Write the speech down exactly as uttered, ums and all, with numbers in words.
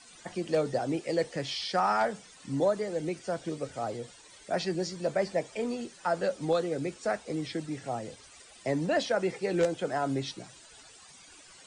Ela kashar modeh v'miktzah tu v'chayev. Rashi says this is the base like any other modeh or miktzah, and he should be chayev. And this Rabbi Chiya learns from our Mishnah.